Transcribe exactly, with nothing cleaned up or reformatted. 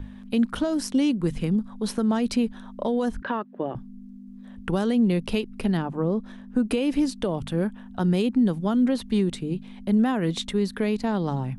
In close league with him was the mighty Oath Kakwa, dwelling near Cape Canaveral, who gave his daughter, a maiden of wondrous beauty, in marriage to his great ally.